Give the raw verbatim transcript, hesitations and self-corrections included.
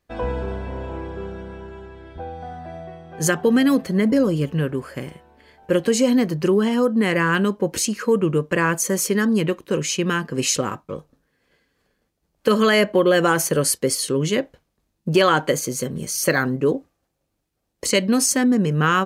Zapomenout nebylo jednoduché, protože hned druhého dne ráno po příchodu do práce si na mě doktor Šimák vyšlápl. Tohle je podle vás rozpis služeb? Děláte si ze mě srandu? Před nosem mi mával